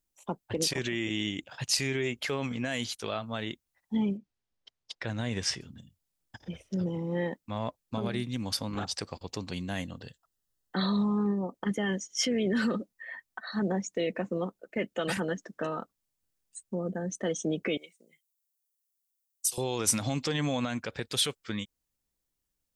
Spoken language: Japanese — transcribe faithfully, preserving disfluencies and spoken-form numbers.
使って爬虫る方。類、爬虫類興味ない人はあんまりはい。聞かないですよね。です多分。ね。ま、周りうん。にもそんな人がほとんどいないので。ああ、あ、じゃあ趣味の話というか、そのペットの話とかは相談したりしにくいですね。そうですね。本当にもうなんかペットショップに